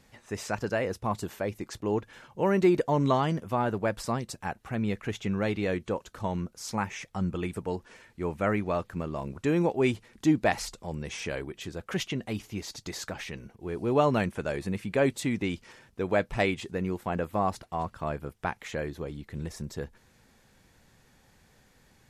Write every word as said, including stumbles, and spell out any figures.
this Saturday as part of Faith Explored, or indeed online via the website at premierchristianradio.com slash unbelievable. You're very welcome along. We're doing what we do best on this show, which is a Christian atheist discussion. We're, we're well known for those, and if you go to the, the web page, then you'll find a vast archive of back shows where you can listen to